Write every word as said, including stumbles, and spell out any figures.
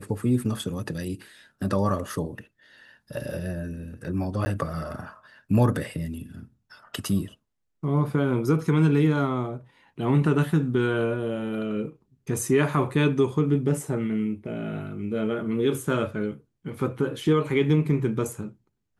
وفي في نفس الوقت بقى ايه ندور على شغل. آه، الموضوع هيبقى مربح يعني كتير. اه فعلا، بالذات كمان اللي هي لو انت داخل ب كسياحة وكده، الدخول بيتبسهل من من, ده من غير سبب. فالتأشيرة والحاجات دي ممكن تتبسهل.